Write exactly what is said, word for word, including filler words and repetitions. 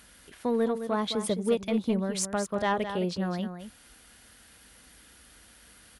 Full little flashes of wit and humor sparkled out occasionally.